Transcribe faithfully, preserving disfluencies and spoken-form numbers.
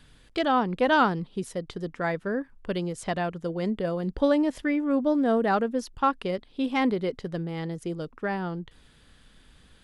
"Get on, get on," he said to the driver, putting his head out of the window, and pulling a three-ruble note out of his pocket, he handed it to the man as he looked round.